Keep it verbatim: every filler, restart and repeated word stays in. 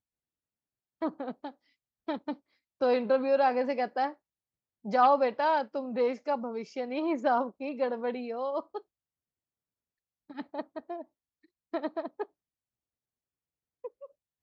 तो इंटरव्यूअर आगे से कहता है, जाओ बेटा तुम देश का भविष्य नहीं, हिसाब की गड़बड़ी हो।